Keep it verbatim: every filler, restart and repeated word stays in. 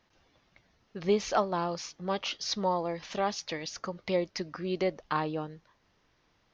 This allows much smaller thrusters compared to gridded iron.